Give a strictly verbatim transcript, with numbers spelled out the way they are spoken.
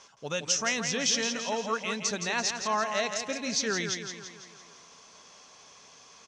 Well, then transition over into NASCAR Xfinity Series.